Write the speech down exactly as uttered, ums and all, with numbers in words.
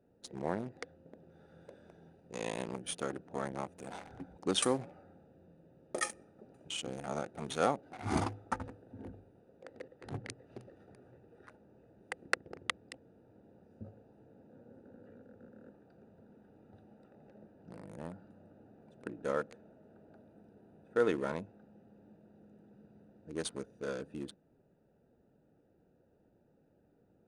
This morning, and we've started pouring off the glycerol. I'll show you how that comes out. Okay. It's pretty dark, fairly runny. I guess with uh, if you use